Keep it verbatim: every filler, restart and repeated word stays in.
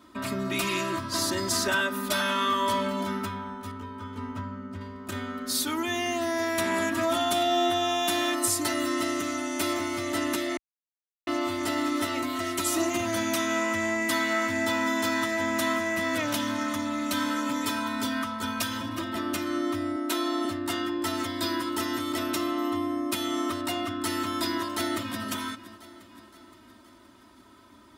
Can be since I found serenity.